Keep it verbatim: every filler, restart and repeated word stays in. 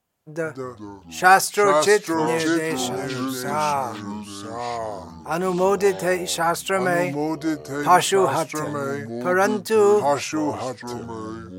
The, the Shastrojit Nirdesha Anumodite Shastrame Pashu Hatte Parantu